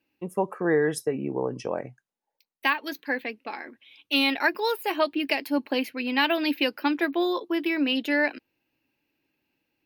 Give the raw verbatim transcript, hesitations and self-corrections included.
meaningful careers that you will enjoy. That was perfect, Barb. And our goal is to help you get to a place where you not only feel comfortable with your major,